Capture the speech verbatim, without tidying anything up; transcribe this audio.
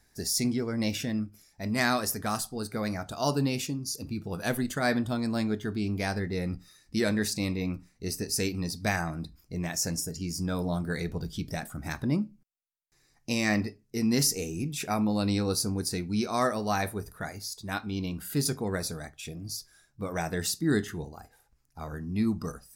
the singular nation. And now, as the gospel is going out to all the nations and people of every tribe and tongue and language are being gathered in, the understanding is that Satan is bound in that sense that he's no longer able to keep that from happening. And in this age, amillennialism would say we are alive with Christ, not meaning physical resurrections, but rather spiritual life, our new birth.